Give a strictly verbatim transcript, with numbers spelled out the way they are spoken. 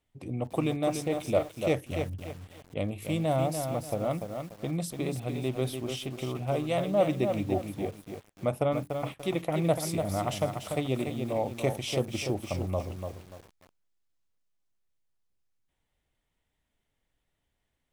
إنه كل الناس هيك لا، كيف يعني؟ يعني في ناس مثلا بالنسبة لها اللبس والشكل والهاي يعني ما بدققوا كثير. مثلا أحكي لك عن نفسي أنا عشان تتخيلي إنه كيف الشاب بشوفها من نظر.